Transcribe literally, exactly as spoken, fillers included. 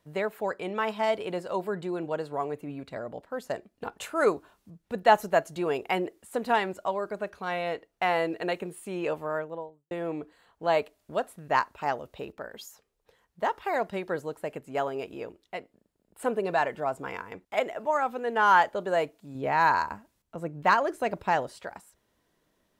Therefore, in my head, it is overdue and what is wrong with you, you terrible person. Not true, but that's what that's doing. And sometimes I'll work with a client and, and I can see over our little Zoom, like, what's that pile of papers? That pile of papers looks like it's yelling at you. And something about it draws my eye. And more often than not, they'll be like, yeah. I was like, that looks like a pile of stress.